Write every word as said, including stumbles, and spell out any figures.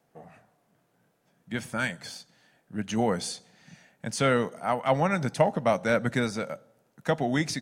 Give thanks. Rejoice. And so I, I wanted to talk about that because a, a couple of weeks ago,